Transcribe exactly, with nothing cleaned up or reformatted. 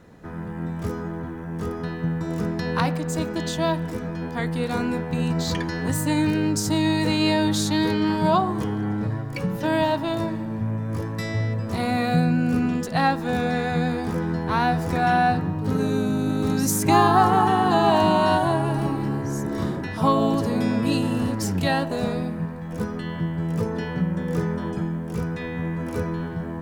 I could take the truck, park it on the beach, listen to the ocean roll forever and ever. I've got blue skies holding me together.